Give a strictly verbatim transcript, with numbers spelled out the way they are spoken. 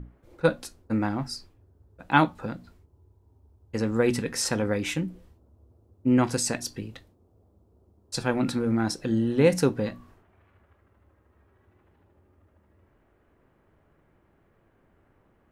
put the mouse, the output is a rate of acceleration, not a set speed. So if I want to move the mouse a little bit,